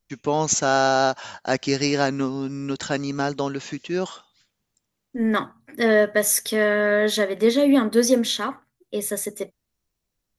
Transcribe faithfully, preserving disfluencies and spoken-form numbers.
Tu penses à acquérir un, au- autre animal dans le futur? Non, euh, parce que j'avais déjà eu un deuxième chat et ça s'était